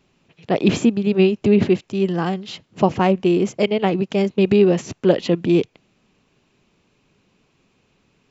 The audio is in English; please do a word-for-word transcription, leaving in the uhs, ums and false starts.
like if C B D maybe three fifty lunch for five days and then like weekends maybe we'll splurge a bit